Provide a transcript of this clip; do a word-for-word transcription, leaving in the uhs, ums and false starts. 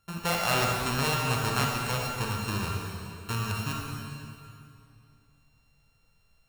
a las primeras matemáticas conocidas, es decir,